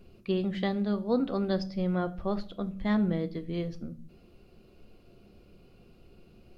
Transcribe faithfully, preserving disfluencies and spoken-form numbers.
Gegenstände rund um das Thema Post- und Fernmeldewesen.